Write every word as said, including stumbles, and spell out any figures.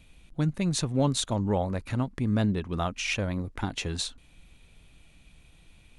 When things have once gone wrong, they cannot be mended without showing the patches.